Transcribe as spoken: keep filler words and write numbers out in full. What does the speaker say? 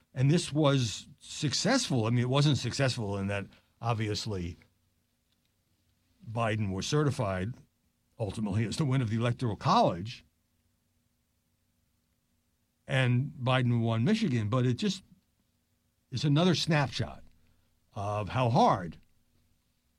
And this was successful. I mean, it wasn't successful in that, obviously, Biden was certified ultimately as the win of the Electoral College, and Biden won Michigan. But it just is another snapshot of how hard